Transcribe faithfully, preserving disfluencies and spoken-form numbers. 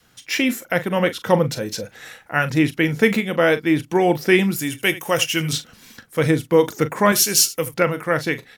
chief economics commentator, and he's been thinking about these broad themes, these big questions, for his book, The Crisis of Democratic